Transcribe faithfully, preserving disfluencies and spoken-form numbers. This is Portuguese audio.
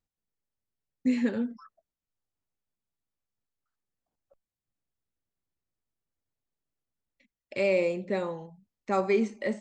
É, então, talvez